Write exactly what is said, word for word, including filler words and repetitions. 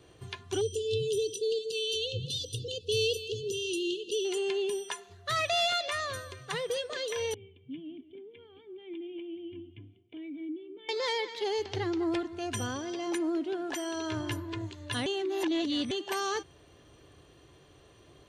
ಕ್ಷೇತ್ರಮೂರ್ತಿ ಬಾಲಮುರುಗ ಅಡಿಮೆಲೆ ಇಡಿಕಾ